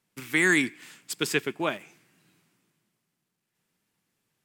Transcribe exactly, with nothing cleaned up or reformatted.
very specific way.